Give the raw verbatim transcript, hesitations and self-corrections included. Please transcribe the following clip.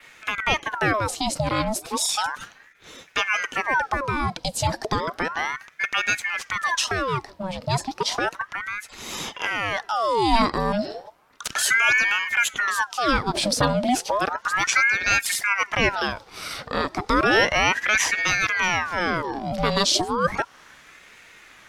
Когда у нас есть неравенство сил, одни нападают, и тех, кто нападает, нападать может один человек, может несколько человек нападать. И синонимом в русском языке, в общем, самым близким к обозначению является слово «правило», которое, впрочем, наверное, для нашего уха